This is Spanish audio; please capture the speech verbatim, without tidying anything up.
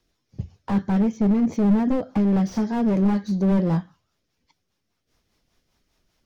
Aparece mencionado en la saga de Laxdœla.